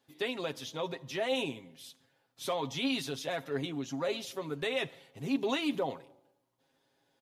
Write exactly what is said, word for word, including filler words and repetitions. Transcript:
fifteen lets us know that James saw Jesus after he was raised from the dead, and he believed on him.